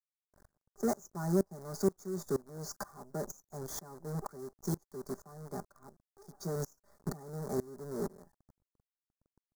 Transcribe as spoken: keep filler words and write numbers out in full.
Flex buyer can also choose to use cupboards and shelving creative to define their kitchen's dining and living area.